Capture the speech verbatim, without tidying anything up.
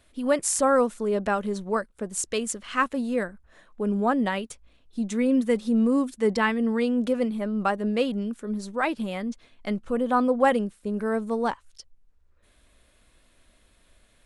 He went sorrowfully about his work for the space of half a year, when one night he dreamed that he moved the diamond ring given him by the maiden from his right hand and put it on the wedding finger of the left.